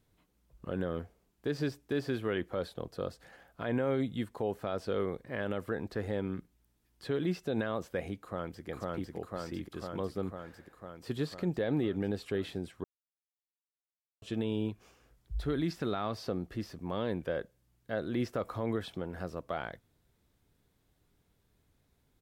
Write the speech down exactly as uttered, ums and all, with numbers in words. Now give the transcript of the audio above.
I know. This is this is really personal to us. I know you've called Fazo, and I've written to him to at least announce the hate crimes against crimes people crimes perceived as Muslim, crimes, crimes, to just crimes, condemn crimes, the administration's misogyny, to at least allow some peace of mind that at least our congressman has our back.